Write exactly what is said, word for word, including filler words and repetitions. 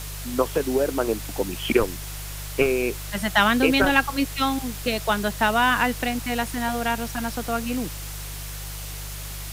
no se duerman en tu comisión. Eh, ¿Se estaban durmiendo esa, en la comisión que cuando estaba al frente de la senadora Rosana Soto Aguilú?